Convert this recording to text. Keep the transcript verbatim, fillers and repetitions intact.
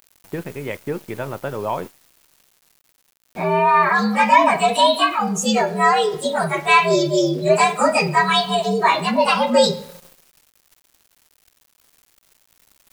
trước hay cái vạt trước gì đó là tới đầu gối. À, ông ta đến là cái cái chắc hùng suy luận thôi, chứ còn thật ra thì thì người ta cố tình ta may theo như vậy chắc người ta happy.